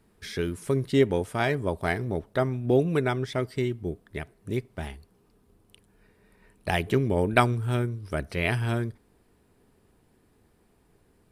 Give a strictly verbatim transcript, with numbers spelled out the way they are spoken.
sự phân chia bộ phái vào khoảng một trăm bốn mươi năm sau khi buộc nhập Niết Bàn. Đại chúng bộ đông hơn và trẻ hơn